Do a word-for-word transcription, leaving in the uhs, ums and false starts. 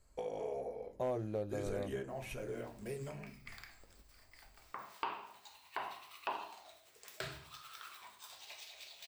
Oh, oh là là. Des aliens en chaleur, mais non.